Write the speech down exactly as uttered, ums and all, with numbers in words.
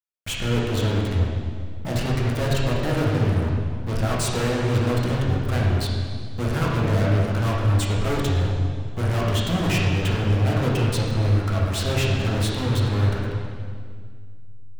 Spirit deserted him, and he confessed whatever he knew, without sparing his most intimate friends, without regard of the compliments reposed to him, without distinguishing between the negligence of the conversation and the schemes of record.